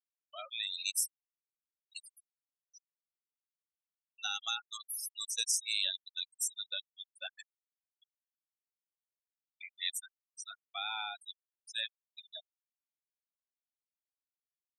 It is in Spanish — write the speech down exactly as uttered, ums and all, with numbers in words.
para la iglesia. Nada más, no, no sé si alguna persona da un mensaje de esas cosas, paz, no sé,